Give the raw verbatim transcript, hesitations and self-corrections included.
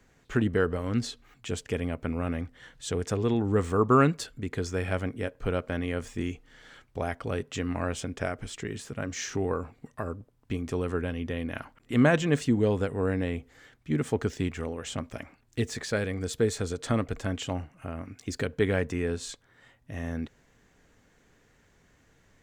pretty bare bones, just getting up and running. So it's a little reverberant because they haven't yet put up any of the blacklight Jim Morrison tapestries that I'm sure are being delivered any day now. Imagine, if you will, that we're in a beautiful cathedral or something. It's exciting. The space has a ton of potential. Um, he's got big ideas, and